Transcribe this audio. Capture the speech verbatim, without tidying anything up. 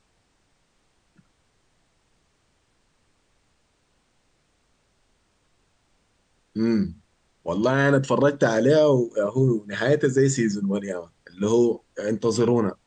امم والله انا اتفرجت عليها وهو نهايتها زي سيزون واحد يا مان. اللي هو انتظرونا.